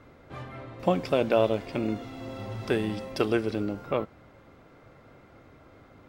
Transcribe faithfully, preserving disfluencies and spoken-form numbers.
Point cloud data can be delivered in a